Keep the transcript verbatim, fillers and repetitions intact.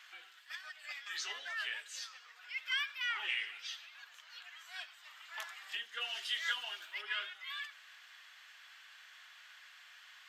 These old kids. My age. Keep going, keep going. We got...